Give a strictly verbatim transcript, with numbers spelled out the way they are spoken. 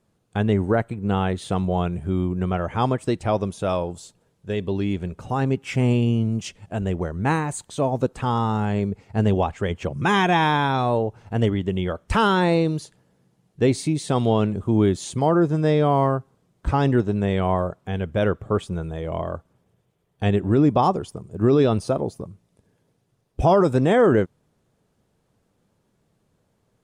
and they recognize someone who, no matter how much they tell themselves they believe in climate change, and they wear masks all the time, and they watch Rachel Maddow, and they read the New York Times, they see someone who is smarter than they are, kinder than they are, and a better person than they are. And it really bothers them. It really unsettles them. Part of the narrative